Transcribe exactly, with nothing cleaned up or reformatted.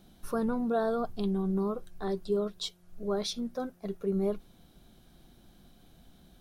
Fue nombrado en honor a George Washington, el primer